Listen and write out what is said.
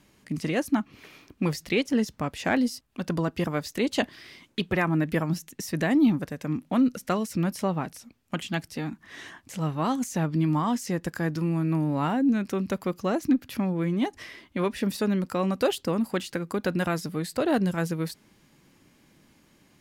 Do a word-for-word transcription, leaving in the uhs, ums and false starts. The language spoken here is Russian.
интересно. Мы встретились, пообщались. Это была первая встреча. И прямо на первом свидании вот этом он стал со мной целоваться. Очень активно. Целовался, обнимался. Я такая думаю, ну ладно, это он такой классный, почему бы и нет? И, в общем, все намекало на то, что он хочет какую-то одноразовую историю, одноразовую встречу.